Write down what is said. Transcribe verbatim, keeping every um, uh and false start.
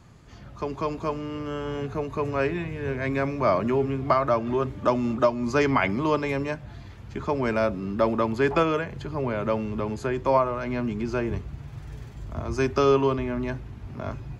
không không không không không ấy, anh em bảo nhôm nhưng bao đồng luôn, đồng đồng dây mảnh luôn anh em nhé, chứ không phải là đồng đồng dây tơ đấy, chứ không phải là đồng đồng dây to đâu. Anh em nhìn cái dây này, à, dây tơ luôn anh em nhé.